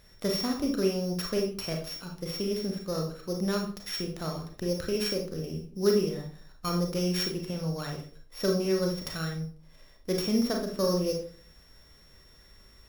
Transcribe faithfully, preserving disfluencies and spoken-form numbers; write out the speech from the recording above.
The sappi green twig tips of the season's growth would not, she thought, be appreciably woodier on the day she became a wife, so near was the time. The tints of the foliage